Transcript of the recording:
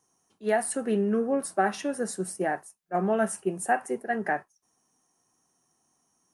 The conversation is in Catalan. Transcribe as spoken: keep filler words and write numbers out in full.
Hi ha sovint núvols baixos associats, però molt esquinçats i trencats.